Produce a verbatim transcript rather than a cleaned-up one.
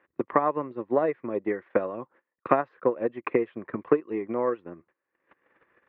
The problems of life, my dear fellow, classical education completely ignores them.